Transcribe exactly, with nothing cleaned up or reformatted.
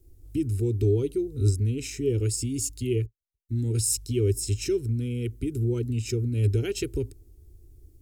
під водою знищує російські морські оці човни, підводні човни. До речі, про